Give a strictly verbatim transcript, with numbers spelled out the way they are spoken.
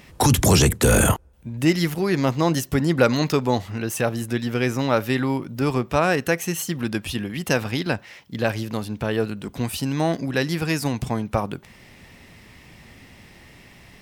Coup de projecteur. Deliveroo est maintenant disponible à Montauban. Le service de livraison à vélo de repas est accessible depuis le huit avril. Il arrive dans une période de confinement où la livraison prend une part de